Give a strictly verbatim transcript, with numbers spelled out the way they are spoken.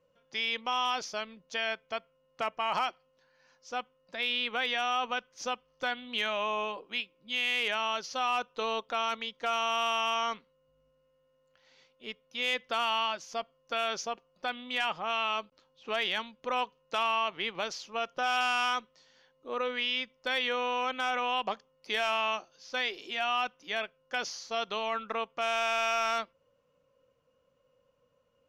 मासं च तत्तपः सप्तैव यावत् सप्तम्यो विज्ञेया सातो कामिका इत्येता सप्त सप्तम्यः स्वयं प्रोक्ता विवस्वता कुर्वीतयो नरो भक्त्या स यात्यर्कः सदो नृप।